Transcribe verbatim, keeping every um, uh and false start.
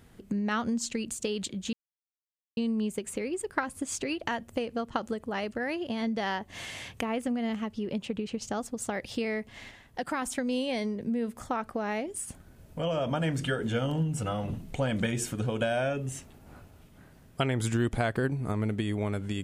Mountain Street Stage June Music Series across the street at the Fayetteville Public Library. And uh, guys, I'm going to have you introduce yourselves. We'll start here across from me and move clockwise. Well, uh, my name's Garrett Jones, and I'm playing bass for the Hodads. My name's Drew Packard. I'm going to be one of the